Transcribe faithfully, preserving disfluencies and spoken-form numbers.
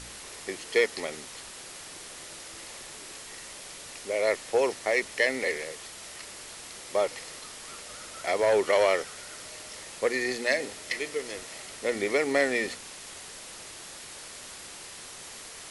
statement. There are four or five candidates, but about our, what is his name? Lieberman. The Lieberman is